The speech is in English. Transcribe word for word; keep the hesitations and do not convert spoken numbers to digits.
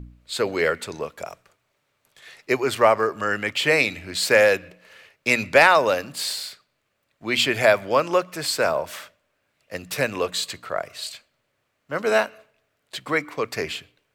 so we are to look up. It was Robert Murray McCheyne who said, in balance, we should have one look to self and ten looks to Christ. Remember that? It's a great quotation.